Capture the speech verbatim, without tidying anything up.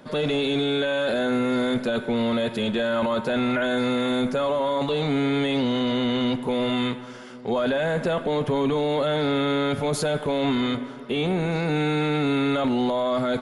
إلا أن تكون تجارة عن تراض منكم ولا تقتلوا أنفسكم إن الله